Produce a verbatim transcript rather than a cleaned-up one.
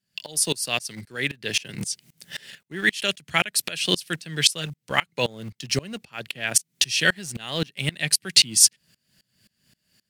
also saw some great additions. We reached out to product specialist for Timbersled, Brock Bolin, to join the podcast to share his knowledge and expertise